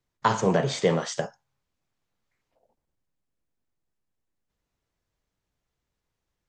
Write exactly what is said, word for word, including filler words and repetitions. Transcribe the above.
遊んだりしてました。